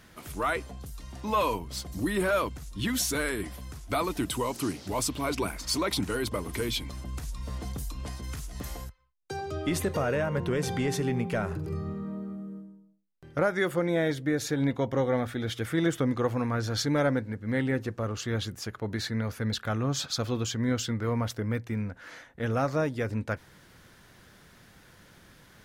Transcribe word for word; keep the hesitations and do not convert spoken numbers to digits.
Right? Lowe's, we help, you save. Valid through twelve three while supplies last. Selection varies by location. Είστε παρέα με το ες μπι ες Ελληνικά. Ραδιοφωνία ες μπι ες Ελληνικό πρόγραμμα, φίλες και φίλοι. Στο μικρόφωνο μαζί σας σήμερα με την επιμέλεια και παρουσίαση της εκπομπής είναι ο Θέμης Καλός. Σε αυτό το σημείο συνδεόμαστε με την Ελλάδα για την τακτική.